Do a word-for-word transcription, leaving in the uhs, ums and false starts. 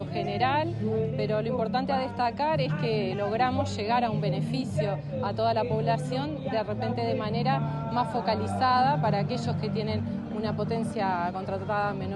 general, pero lo importante a destacar es que logramos llegar a un beneficio a toda la población de repente de manera más focalizada para aquellos que tienen una potencia contratada menor.